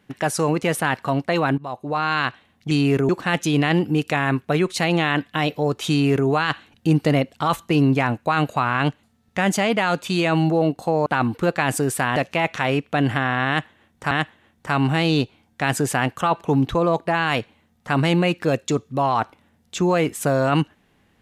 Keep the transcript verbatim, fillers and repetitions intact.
กระทรวงวิทยาศาสตร์ของไต้หวันบอกว่ายุค ห้าจี นั้นมีการประยุกต์ใช้งาน ไอ โอ ที หรือว่า Internet of Things อย่างกว้างขวางการใช้ดาวเทียมวงโคต่ำเพื่อการสื่อสารจะแก้ไขปัญหาทำให้การสื่อสารครอบคลุมทั่วโลกได้ทำให้ไม่เกิดจุดบอดช่วยเสริม